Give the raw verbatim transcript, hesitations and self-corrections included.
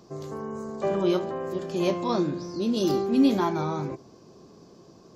그리고 옆, 이렇게 예쁜 미니 미니 나는